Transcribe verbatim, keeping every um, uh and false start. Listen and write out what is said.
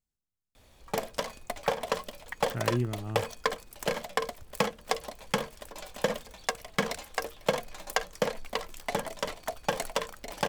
تقريبا اه